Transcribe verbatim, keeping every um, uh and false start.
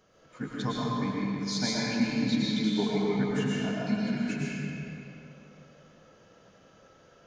Cryptography: the same key is used for encryption and decryption.